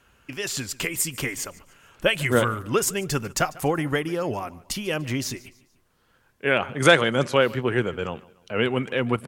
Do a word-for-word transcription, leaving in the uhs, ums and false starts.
This is Casey Kasem. Thank you right. for listening to the Top forty Radio on T M G C. Yeah, exactly, and that's why people hear that they don't. I mean, when and with